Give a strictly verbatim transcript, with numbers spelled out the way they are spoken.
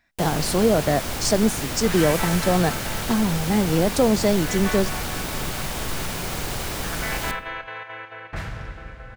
呃所有的生死之流当中呢，哦，那你的众生已经就